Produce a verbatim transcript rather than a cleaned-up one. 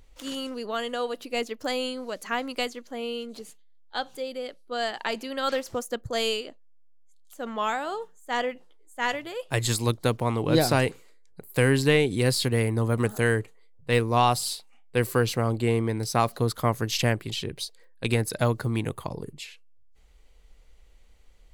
We want to know what you guys are playing, what time you guys are playing. Just update it. But I do know they're supposed to play tomorrow, Saturday. Saturday. I just looked up on the website. Yeah. Thursday, yesterday, November third, they lost their first round game in the South Coast Conference Championships against El Camino College.